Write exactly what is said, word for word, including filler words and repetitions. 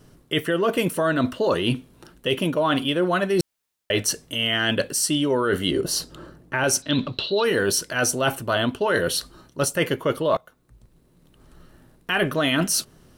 If you're looking for an employee, they can go on either one of these sites and see your reviews. As employers, as left by employers, let's take a quick look. At a glance,